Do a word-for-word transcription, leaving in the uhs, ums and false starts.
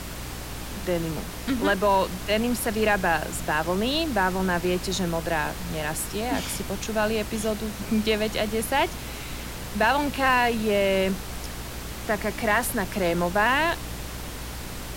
denimu. Mm-hmm. Lebo denim sa vyrába z bavlny. Bavlna viete, že modrá nerastie, ak si počúvali epizódu deväť a desať. Bavlnka je taká krásna krémová,